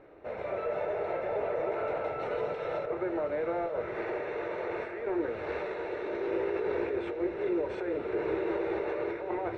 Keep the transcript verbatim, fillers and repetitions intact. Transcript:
De manera firme que soy inocente. Jamás.